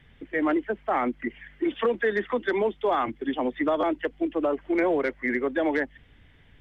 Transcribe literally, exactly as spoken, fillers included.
i manifestanti. Il fronte degli scontri è molto ampio, diciamo, si va avanti appunto da alcune ore qui. Ricordiamo che